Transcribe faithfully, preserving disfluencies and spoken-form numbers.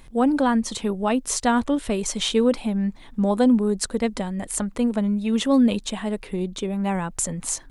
One glance at her white, startled face assured him, more than words could have done, that something of an unusual nature had occurred during their absence.